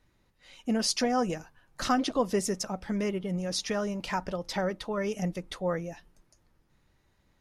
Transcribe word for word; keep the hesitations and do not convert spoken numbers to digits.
In Australia, conjugal visits are permitted in the Australian Capital Territory and Victoria.